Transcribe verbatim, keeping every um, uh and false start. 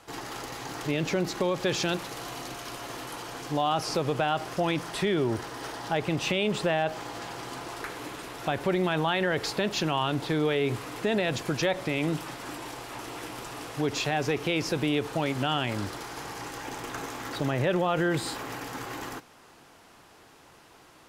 the entrance coefficient, loss of about zero point two. I can change that by putting my liner extension on to a thin edge projecting, which has a K sub E of zero point nine. So my headwaters